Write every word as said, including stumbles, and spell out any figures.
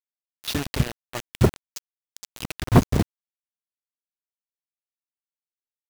children